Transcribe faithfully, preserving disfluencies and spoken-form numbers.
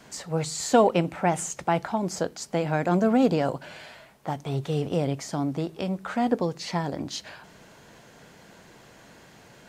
were so impressed by concerts they heard on the radio that they gave Ericsson the incredible challenge